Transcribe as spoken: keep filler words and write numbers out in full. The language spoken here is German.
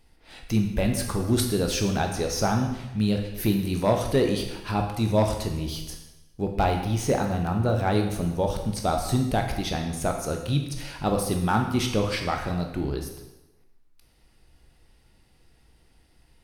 Tim Bendzko wusste das schon, als er sang, mir fehlen die Worte, ich hab die Worte nicht. Wobei diese Aneinanderreihung von Worten zwar syntaktisch einen Satz ergibt, aber semantisch doch schwacher Natur ist.